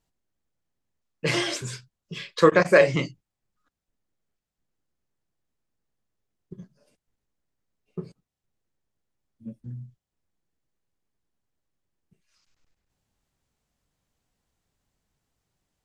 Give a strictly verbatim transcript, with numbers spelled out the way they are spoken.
छोटा सा है।